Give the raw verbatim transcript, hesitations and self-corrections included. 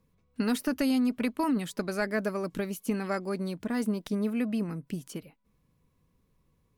Но что-то я не припомню, чтобы загадывала провести новогодние праздники не в любимом Питере.